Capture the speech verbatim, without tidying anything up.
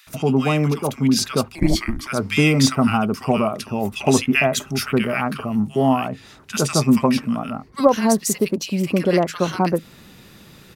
For the way in which often we discuss politics as being somehow the product of policy X will trigger outcome Y, just doesn't function like that. Rob, how specific do you think electoral habits